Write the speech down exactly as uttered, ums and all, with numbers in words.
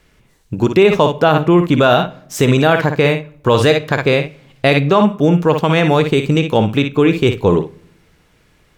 গোটেই সপ্তাহটোৰ কিবা চেমিনাৰ থাকে, প্ৰজেক্ট থাকে, একদম পোন প্ৰথমে মই সেইখিনি কমপ্লিট কৰি শেষ কৰোঁ।